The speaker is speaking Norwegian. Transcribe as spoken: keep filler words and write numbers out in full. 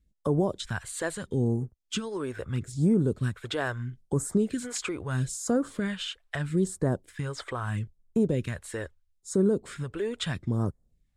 A watch that says it all, jewelry that makes you look like the gem, or sneakers and streetwear so fresh every step feels fly. eBay gets it. So look for the blue check mark.